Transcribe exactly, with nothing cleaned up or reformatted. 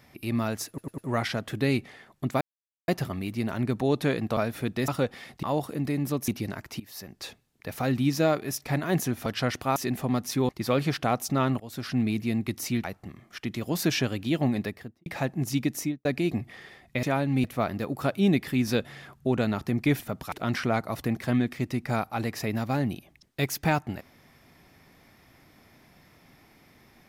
ehemals Russia Today, und weitere Medienangebote in Deutschland für Sache, die auch in den Sozialmedien aktiv sind. Der Fall Lisa ist kein Einzelfall deutscher Sprachesinformation, die solche staatsnahen russischen Medien gezielt leiten. Steht die russische Regierung in der Kritik, halten sie gezielt dagegen. Sozialen Medien in der Ukraine-Krise oder nach dem Giftverbreitungsanschlag auf den Kreml-Kritiker Alexei Nawalny. Experten